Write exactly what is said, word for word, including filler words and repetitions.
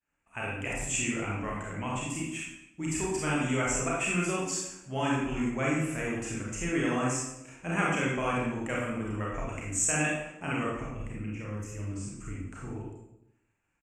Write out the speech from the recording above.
Adam Getachew and Branko Marcetic. We talked about the U S election results, why the blue wave failed to materialise, and how Joe Biden will govern with a Republican Senate and a Republican majority on the Supreme Court.